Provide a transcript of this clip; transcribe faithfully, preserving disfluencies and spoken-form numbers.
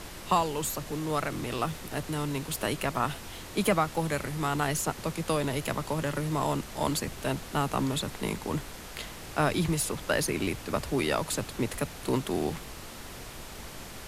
hallussa kuin nuoremmilla. Että ne on niin kuin sitä ikävää, ikävää kohderyhmää näissä. Toki toinen ikävä kohderyhmä on, on sitten nämä tämmöiset niin kuin, ä, ihmissuhteisiin liittyvät huijaukset, mitkä tuntuu